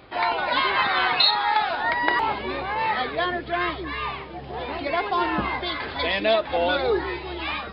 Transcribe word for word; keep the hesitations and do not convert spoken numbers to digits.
Hey, Gunner James, get up on your feet. Stand up, boys.